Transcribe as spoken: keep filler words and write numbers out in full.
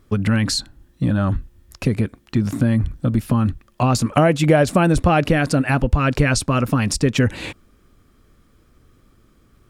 of drinks, you know, kick it, do the thing. It'll be fun. Awesome. All right, you guys, find this podcast on Apple Podcasts, Spotify, and Stitcher.